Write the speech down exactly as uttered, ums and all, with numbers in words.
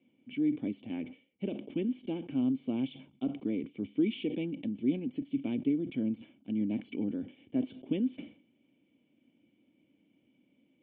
luxury price tag. Hit up quince.com slash upgrade for free shipping and three sixty-five day returns on your next order. That's Quince.